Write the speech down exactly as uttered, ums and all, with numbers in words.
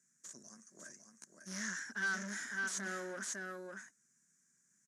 along the way. Along the way. Yeah. Um, um, so, so